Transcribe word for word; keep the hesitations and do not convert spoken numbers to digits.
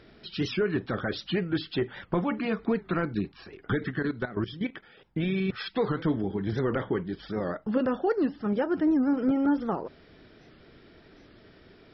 ці сёлета гасціннасці паводле якой традыцыі. Гэты календар узнік, і што гэта ўвогуле за вынаходніцтва? Вынаходніцтвам я бы это не, не назвала.